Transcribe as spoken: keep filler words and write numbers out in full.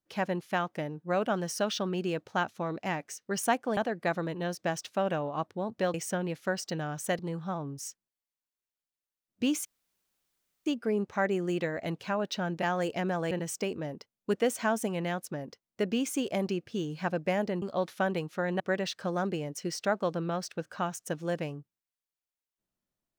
Kevin Falcon, wrote on the social media platform X, recycling other government knows best photo op won't build. Sonia Furstenau said new homes. B C Green Party leader and Cowichan Valley M L A in a statement, with this housing announcement, the B C N D P have abandoned old funding for enough British Columbians who struggle the most with costs of living.